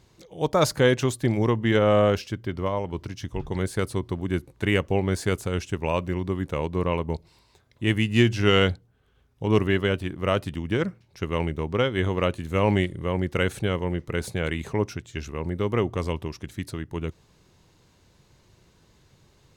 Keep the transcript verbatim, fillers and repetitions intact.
Otázka je, čo s tým urobia ešte tie dva alebo tri, či koľko mesiacov, to bude tri a pol mesiaca ešte vládny Ľudovita Odora, lebo je vidieť, že Odor vie vrátiť, vrátiť úder, čo je veľmi dobré, vie ho vrátiť veľmi, veľmi trefne a veľmi presne a rýchlo, čo je tiež veľmi dobré. Ukázal to už, keď Ficovi poďakoval